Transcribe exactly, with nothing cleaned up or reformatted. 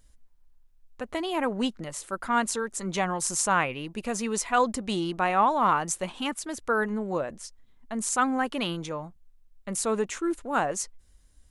But then he had a weakness for concerts and general society because he was held to be, by all odds, the handsomest bird in the woods, and sung like an angel. And so the truth was,